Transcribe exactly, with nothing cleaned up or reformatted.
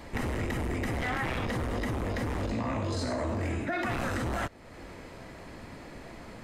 Models are only.